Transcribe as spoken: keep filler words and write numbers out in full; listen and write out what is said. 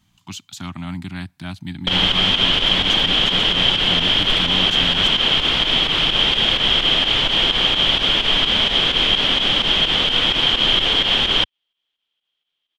kun seuraan joidenkin reittejä, että miten miten